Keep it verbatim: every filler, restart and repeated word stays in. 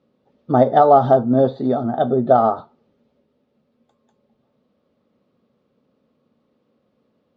May Allah have mercy on Abu Dhar.